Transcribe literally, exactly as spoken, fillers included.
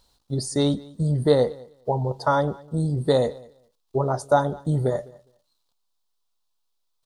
you say hiver. One more time, hiver. One last time, hiver.